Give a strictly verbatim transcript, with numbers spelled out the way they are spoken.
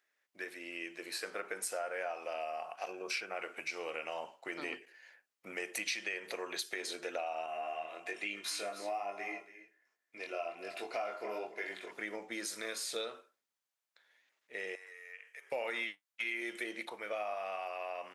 devi, devi sempre pensare alla- allo scenario peggiore, no? Mm. Quindi mettici dentro le spese della, dell'I N P S annuali nella- nel tuo calcolo per il tuo primo business e, e poi vedi come va,